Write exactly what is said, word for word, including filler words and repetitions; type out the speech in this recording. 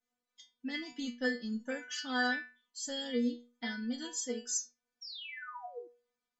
Many people in Berkshire, Surrey and Middlesex